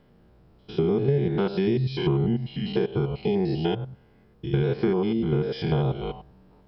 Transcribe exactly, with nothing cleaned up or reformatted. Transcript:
Ce modèle est basé sur un multijet keynésien et la théorie de l'esclavage.